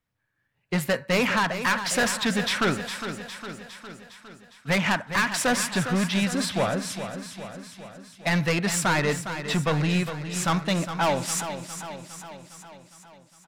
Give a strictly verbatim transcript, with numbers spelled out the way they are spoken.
is that they had access to the truth. They had access to who Jesus was, and they decided to believe something else